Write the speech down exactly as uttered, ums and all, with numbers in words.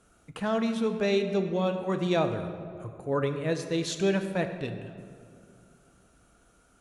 The counties obeyed the one or the other, according as they stood affected.